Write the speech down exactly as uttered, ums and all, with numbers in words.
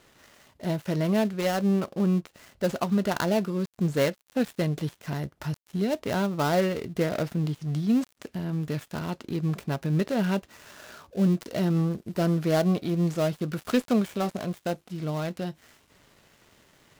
äh, verlängert werden und das auch mit der allergrößten Selbstverständlichkeit passiert, ja, weil der öffentliche Dienst, ähm, der Staat eben knappe Mittel hat und ähm, dann werden eben solche Befristungen geschlossen, anstatt die Leute